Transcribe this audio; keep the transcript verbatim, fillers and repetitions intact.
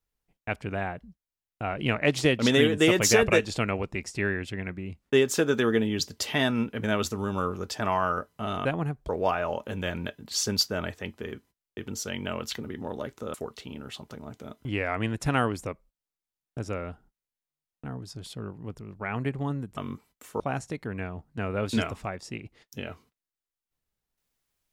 after that. Uh, you know, edge to edge. I mean, they, they had like said that, but that, I just don't know what the exteriors are going to be. They had said that they were going to use the ten. I mean, that was the rumor of the ten R. Uh, that one have... for a while, and then since then, I think they they've been saying no, it's going to be more like the fourteen or something like that. Yeah, I mean, the ten R was the as a ten R was a sort of what the rounded one, the um, for... plastic or no, no, that was just no. the five C. Yeah.